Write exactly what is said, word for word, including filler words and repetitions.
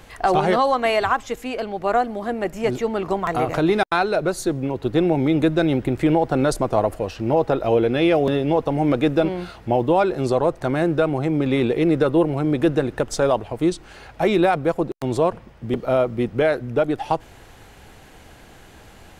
او ان هو ما يلعبش في المباراه المهمه ديت يوم الجمعه اللي جايه. خلينا اعلق بس بنقطتين مهمين جدا، يمكن في نقطه الناس ما تعرفهاش. النقطه الاولانيه ونقطه مهمه جدا، م. موضوع الانذارات كمان ده مهم ليه؟ لان ده دور مهم جدا للكابتن سيد عبد الحفيظ. اي لاعب بياخد انذار بيبقى بيتباع، ده بيتحط